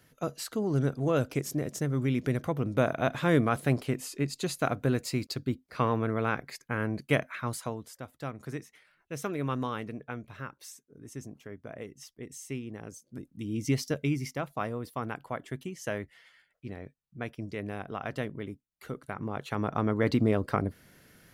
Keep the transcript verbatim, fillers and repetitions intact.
At school and at work, it's it's never really been a problem. But at home, I think it's it's just that ability to be calm and relaxed and get household stuff done. Because it's there's something in my mind, and, and perhaps this isn't true, but it's it's seen as the, the easiest easy stuff. I always find that quite tricky. So, you know, making dinner, like I don't really cook that much. I'm a, I'm a ready meal kind of